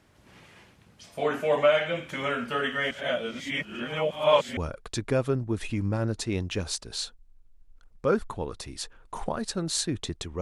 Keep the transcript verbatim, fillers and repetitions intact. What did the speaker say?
forty-four Magnum, two hundred thirty grain. Work to govern with humanity and justice. Both qualities quite unsuited to